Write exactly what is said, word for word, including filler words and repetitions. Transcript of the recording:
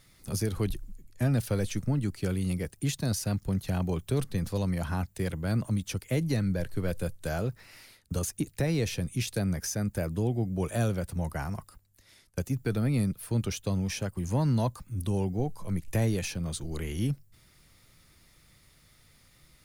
azért, hogy el ne felejtsük, mondjuk ki a lényeget, Isten szempontjából történt valami a háttérben, amit csak egy ember követett el, de az teljesen Istennek szentelt dolgokból elvett magának. Tehát itt például megint fontos tanulság, hogy vannak dolgok, amik teljesen az Úréi,